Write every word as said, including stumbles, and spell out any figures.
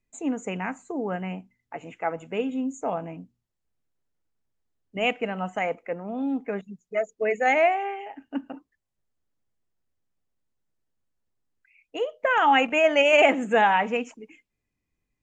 Sim, não sei na sua, né? A gente ficava de beijinho só, né? Né? Porque na nossa época não, porque hoje em dia as coisas é. Então, aí beleza. A gente